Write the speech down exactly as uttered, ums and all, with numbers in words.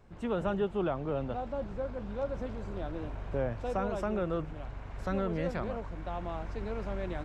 基本上就住两个人的。那那你这个你那个车就是两个人。对，三三个人都，三个人勉强。很大吗？这牛肉上面两。